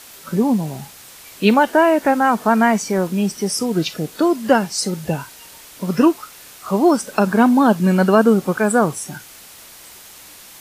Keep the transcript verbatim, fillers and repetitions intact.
Клюнула. И мотает она Афанасия вместе с удочкой туда-сюда. Вдруг хвост огромадный над водой показался.